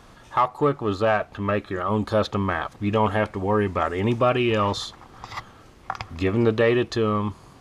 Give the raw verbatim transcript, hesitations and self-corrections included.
How quick was that to make your own custom map? You don't have to worry about anybody else giving the data to them.